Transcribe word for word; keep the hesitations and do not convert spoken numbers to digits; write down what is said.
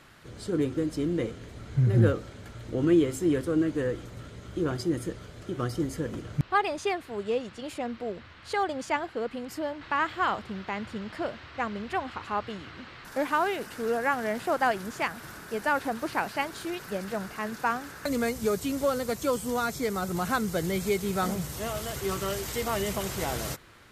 秀莲跟景美，嗯、那个我们也是有做那个预防性的测预防性撤离了。花莲县府也已经宣布，秀林乡和平村八号停班停课，让民众好好避雨。而豪雨除了让人受到影响，也造成不少山区严重坍方。那你们有经过那个旧苏花线吗？什么汉本那些地方？没有，那有的地方已经封起来了。